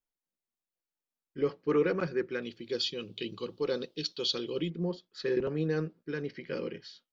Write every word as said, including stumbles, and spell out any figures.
Los programas de planificación que incorporan estos algoritmos se denominan planificadores.